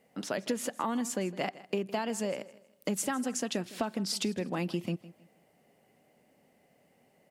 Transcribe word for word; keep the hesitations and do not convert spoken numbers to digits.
It's like, just honestly, that it, that is a, it sounds like such a fucking stupid, wanky thing.